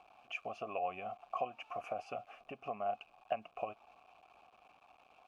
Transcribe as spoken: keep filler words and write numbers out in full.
was a lawyer, college professor, diplomat, and politician.